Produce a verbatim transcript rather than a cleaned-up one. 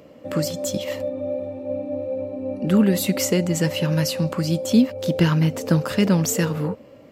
positif. D'où le succès des affirmations positives qui permettent d'ancrer dans le cerveau